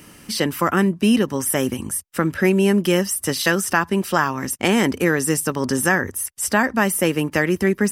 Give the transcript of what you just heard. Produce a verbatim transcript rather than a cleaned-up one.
For unbeatable savings, from premium gifts to show-stopping flowers and irresistible desserts, start by saving thirty-three percent